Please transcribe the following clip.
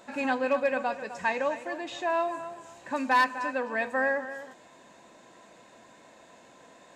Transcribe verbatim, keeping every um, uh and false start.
Talking a little bit about the title for the show, Come Back to the River.